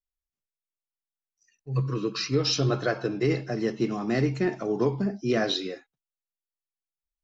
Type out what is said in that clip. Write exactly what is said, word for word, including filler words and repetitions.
La producció s'emetrà també a Llatinoamèrica, Europa i Àsia.